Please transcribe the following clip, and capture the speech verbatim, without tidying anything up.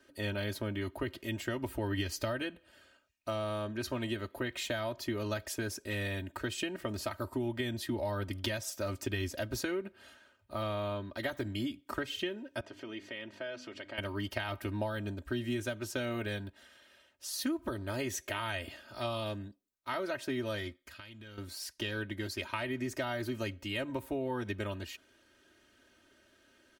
and I just want to do a quick intro before we get started. Um, just want to give a quick shout to Alexis and Christian from the Soccer Cooligans, who are the guests of today's episode. Um, I got to meet Christian at the Philly Fan Fest, which I kind of recapped with Martin in the previous episode, and super nice guy. Um, I was actually like kind of scared to go say hi to these guys. We've like D M'd before. They've been on the show.